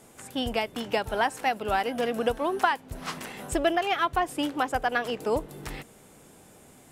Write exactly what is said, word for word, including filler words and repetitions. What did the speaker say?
hingga tiga belas Februari dua ribu dua puluh empat. Sebenarnya apa sih masa tenang itu?